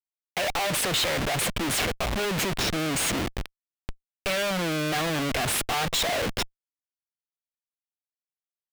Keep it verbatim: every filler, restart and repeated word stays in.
I also shared recipes for cold zucchini soup, aioli melon gazpacho,